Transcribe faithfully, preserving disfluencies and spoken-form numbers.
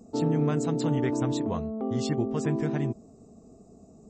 십육만 삼천이백삼십 원 이십오 퍼센트 할인